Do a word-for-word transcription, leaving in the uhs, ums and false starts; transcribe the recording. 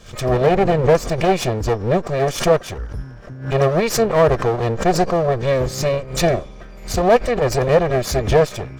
to related investigations of nuclear structure. In a recent article in Physical Review C two, selected as an editor's suggestion,